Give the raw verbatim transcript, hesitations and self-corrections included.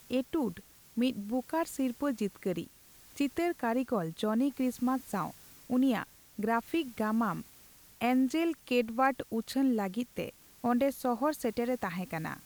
ᱮᱴᱩᱰ, ᱢᱤᱫ ᱵᱩᱠᱟᱨ ᱥᱤᱨᱯᱟᱹ ᱡᱤᱛᱠᱟᱹᱨᱤᱡ, ᱪᱤᱛᱟᱹᱨ ᱠᱟᱹᱨᱤᱜᱚᱞ ᱡᱚᱱᱤ ᱠᱨᱤᱥᱢᱟᱥ ᱥᱟᱣ ᱩᱱᱤᱭᱟᱜ ᱜᱨᱟᱯᱷᱤᱠ ᱜᱟᱢᱟᱢ ᱮᱱᱡᱮᱞ ᱠᱮᱴᱵᱟᱨᱰ ᱩᱪᱷᱟᱹᱱ ᱞᱟᱹᱜᱤᱫ ᱛᱮ ᱚᱸᱰᱮ ᱥᱚᱦᱚᱨ ᱥᱮᱴᱮᱨᱮ ᱛᱟᱦᱮᱸᱠᱟᱱᱟ ᱾